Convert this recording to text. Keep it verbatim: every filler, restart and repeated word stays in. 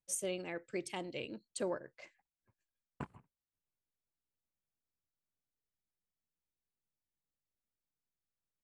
sitting there pretending to work.